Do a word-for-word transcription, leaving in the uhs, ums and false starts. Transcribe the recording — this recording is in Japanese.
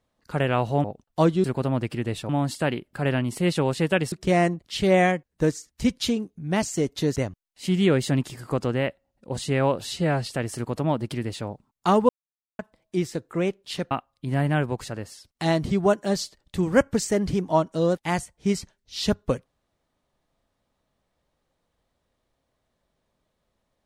彼らを訪問することもできるでしょう。訪問したり、彼らに聖書を教えたりする。You can share the teaching message to them. シーディー を一緒に聞くことで教えをシェアしたりすることもできるでしょう。Our God is a great shepherd. 偉大なる牧者です。And he wants us to represent him on earth as his shepherd.